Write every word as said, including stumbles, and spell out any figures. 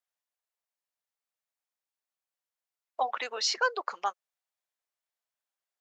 어 그리고 시간도 금방